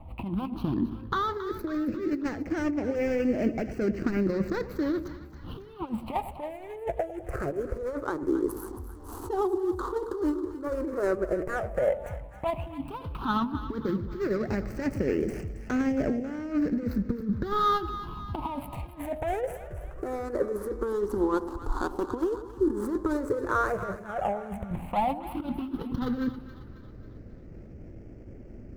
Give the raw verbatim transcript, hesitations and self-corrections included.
connection. Obviously, he did not come wearing an exo triangle sweatsuit. He was just wearing a tiny pair of undies. So we quickly made him an outfit. But he did come with a few accessories. I love this blue bag. It has two zippers, and the zippers work perfectly. Zippers and I have not always been friends, I think, in Target.